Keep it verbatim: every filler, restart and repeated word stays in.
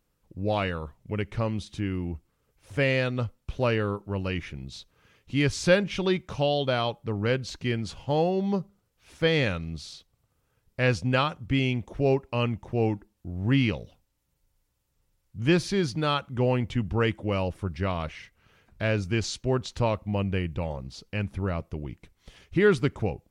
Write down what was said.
wire when it comes to fan-player relations. He essentially called out the Redskins' home fans as not being quote-unquote real. This is not going to break well for Josh as this Sports Talk Monday dawns and throughout the week. Here's the quote.